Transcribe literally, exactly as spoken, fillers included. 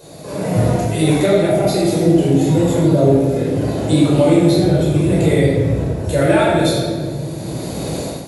Y creo que la frase dice mucho, el silencio es un tabú. Y como bien decía, nosotros tienes que, que hablar y hacer.